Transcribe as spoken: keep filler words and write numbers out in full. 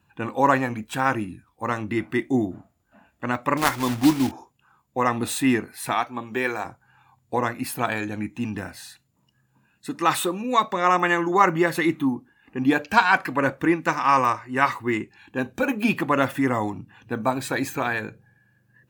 dan orang yang dicari, orang D P O, karena pernah membunuh orang Mesir saat membela orang Israel yang ditindas. Setelah semua pengalaman yang luar biasa itu, dan dia taat kepada perintah Allah, Yahweh, dan pergi kepada Firaun dan bangsa Israel,